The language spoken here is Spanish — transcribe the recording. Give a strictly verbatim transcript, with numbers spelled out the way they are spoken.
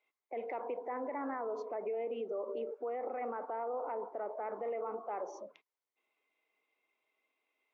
El capitán Granados cayó herido y fue rematado al tratar de levantarse.